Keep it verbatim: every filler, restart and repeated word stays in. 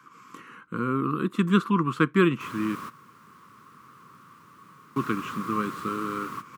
Эти две службы соперничали. Вот это, что называется,